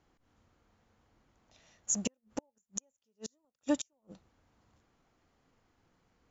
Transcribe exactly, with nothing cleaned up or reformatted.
sberbox детский режим отключен